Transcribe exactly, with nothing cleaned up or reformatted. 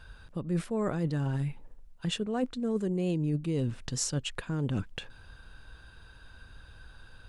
But before I die, I should like to know the name you give to such conduct.